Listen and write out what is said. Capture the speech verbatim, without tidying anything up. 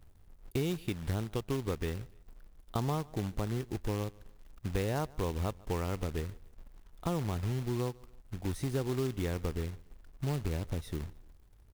এই সিদ্ধান্তটোৰ বাবে আমাৰ কোম্পানীৰ ওপৰত বেয়া প্ৰভাৱ পৰাৰ বাবে আৰু মানুহবোৰক গুচি যাবলৈ দিয়াৰ বাবে মই বেয়া পাইছোঁ।